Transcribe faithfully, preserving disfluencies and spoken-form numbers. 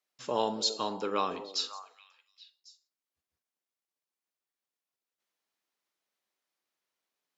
Forms on the right.